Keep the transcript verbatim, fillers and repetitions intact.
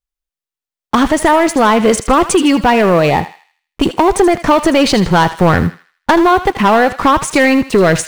Office Hours Live is brought to you by Arroyo, the ultimate cultivation platform. Unlock the power of crop steering through our